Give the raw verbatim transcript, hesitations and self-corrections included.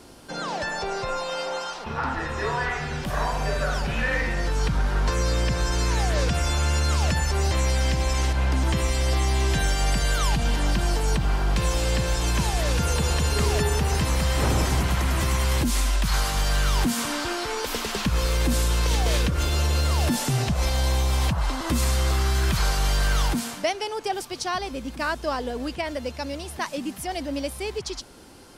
Benvenuti allo speciale dedicato al weekend del camionista edizione duemilasedici.